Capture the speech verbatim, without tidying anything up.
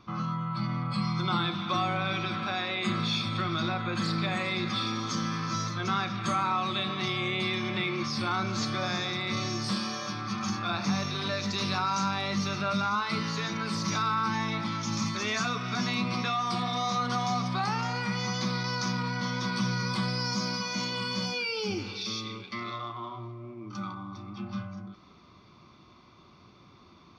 And I borrowed a page from a leopard's cage, and I prowled in the evening sun's glaze, a head lifted high to the light in the sky, the opening dawn of age. She was long gone.